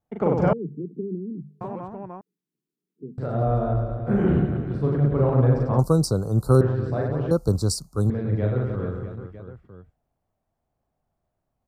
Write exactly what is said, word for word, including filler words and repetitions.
Go tell us what's going on. What's going on? Uh, just looking to put on a conference and encourage discipleship and just bring them together for.